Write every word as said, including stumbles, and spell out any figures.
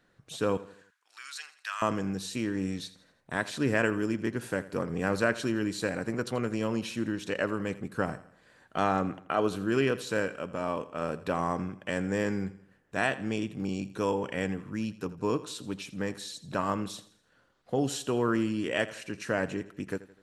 So losing Dom in the series actually had a really big effect on me. I was actually really sad. I think that's one of the only shooters to ever make me cry. Um, I was really upset about uh, Dom, and then that made me go and read the books, which makes Dom's whole story extra tragic because